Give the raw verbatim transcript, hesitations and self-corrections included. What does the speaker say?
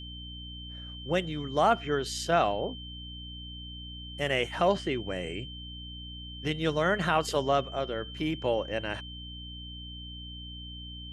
When you love yourself in a healthy way, then you learn how to love other people in a